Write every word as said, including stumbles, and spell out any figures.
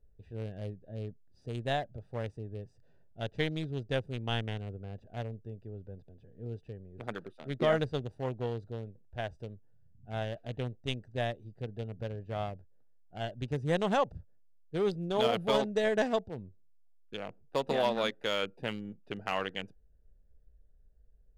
I, I say that before I say this. Uh, Trey Muggs was definitely my man of the match. I don't think it was Ben Spencer. It was Trey Muggs. one hundred percent. Regardless yeah. of the four goals going past him, uh, I don't think that he could have done a better job uh, because he had no help. There was no, no one felt, there to help him. Yeah, felt a yeah. lot like uh, Tim Tim Howard against